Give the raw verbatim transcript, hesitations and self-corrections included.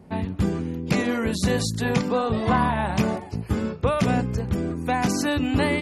Irresistible light, but the fascination.